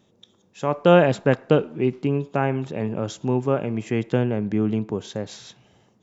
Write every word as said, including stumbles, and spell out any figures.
shorter expected waiting times and a smoother administration and billing process